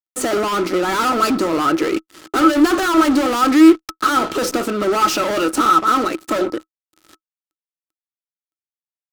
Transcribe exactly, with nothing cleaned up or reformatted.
said laundry. Like, I don't like doing laundry. I mean, not that I don't like doing laundry. I don't put stuff in the washer all the time. I don't like folding.